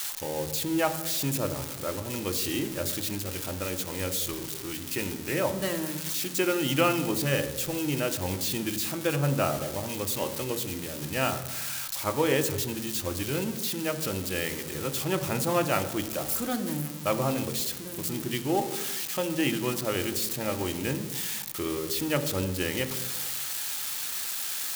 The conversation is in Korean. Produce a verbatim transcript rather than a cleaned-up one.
어, 침략 신사다라고 하는 것이 야스쿠 신사를 간단하게 정의할 수 있겠는데요. 네. 실제로는 이러한 곳에 총리나 정치인들이 참배를 한다라고 하는 것은 어떤 것을 의미하느냐? 과거에 자신들이 저지른 침략 전쟁에 대해서 전혀 반성하지 않고 있다. 그렇네요. 라고 하는 것이죠. 네. 그것은 그리고 현재 일본 사회를 지탱하고 있는 그 침략 전쟁의